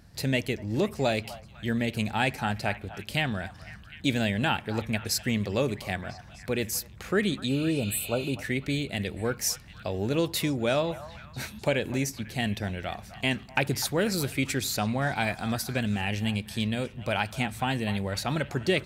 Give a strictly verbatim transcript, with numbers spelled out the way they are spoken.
to make it look like you're making eye contact with the camera, even though you're not. You're looking at the screen below the camera. But it's pretty eerie and slightly creepy, and it works a little too well, but at least you can turn it off. And I could swear this is a feature somewhere. I, I must have been imagining a keynote, but I can't find it anywhere. So I'm going to predict